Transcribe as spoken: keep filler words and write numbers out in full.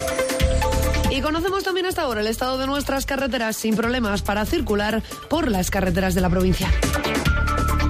Y conocemos también hasta ahora el estado de nuestras carreteras sin problemas para circular por las carreteras de la provincia.